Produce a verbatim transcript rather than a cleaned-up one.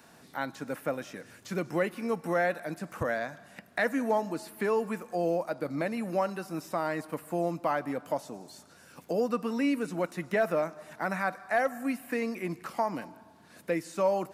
and to the fellowship, to the breaking of bread and to prayer. Everyone was filled with awe at the many wonders and signs performed by the apostles. All the believers were together and had everything in common. They sold